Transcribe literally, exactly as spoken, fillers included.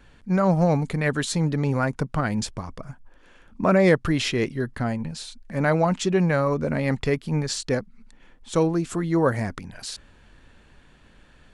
No home can ever seem to me like the Pines, Papa. But I appreciate your kindness, and I want you to know that I am taking this step solely for your happiness.